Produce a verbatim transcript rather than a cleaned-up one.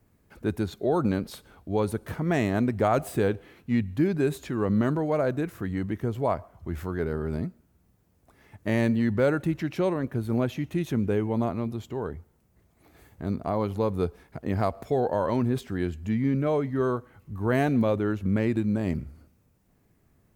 that this ordinance was a command. God said, you do this to remember what I did for you, because why? We forget everything. And you better teach your children, because unless you teach them, they will not know the story. And I always love the you know, how poor our own history is. Do you know your grandmother's maiden name?